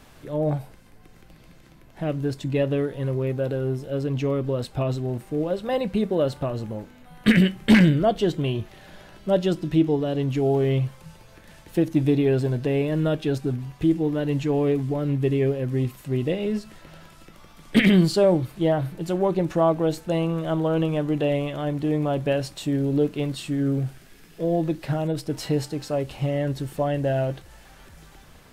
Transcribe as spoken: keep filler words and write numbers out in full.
we all have this together in a way that is as enjoyable as possible for as many people as possible. Not just me, not just the people that enjoy fifty videos in a day, and not just the people that enjoy one video every three days. So yeah, it's a work in progress thing. I'm learning every day. I'm doing my best to look into all the kind of statistics I can to find out